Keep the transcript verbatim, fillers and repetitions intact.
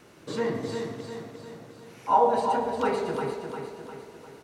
Sins. All this took place to place to place to place.